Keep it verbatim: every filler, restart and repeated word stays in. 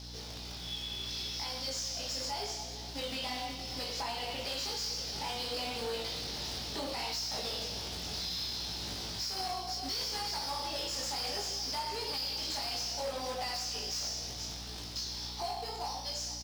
And this exercise will be done with five repetitions, and you can do it two times a day. So these were some of the exercises that will help the child's oral motor skills. Hope you found this